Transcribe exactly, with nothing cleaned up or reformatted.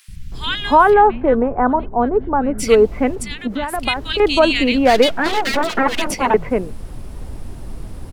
Hall of ফেমে এমন অনেক মানুষ রয়েছেন যারা বাস্কেটবল ক্যারিয়ারে অনেক গোল করেছেন।